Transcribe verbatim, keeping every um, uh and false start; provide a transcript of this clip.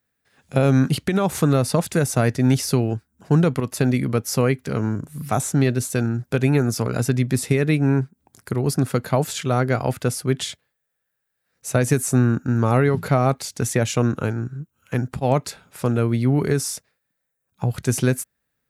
Ähm, ich bin auch von der Softwareseite nicht so hundertprozentig überzeugt, ähm, was mir das denn bringen soll. Also die bisherigen großen Verkaufsschlager auf der Switch, sei es jetzt ein, ein Mario Kart, das ja schon ein, ein Port von der Wii U ist, auch das letzte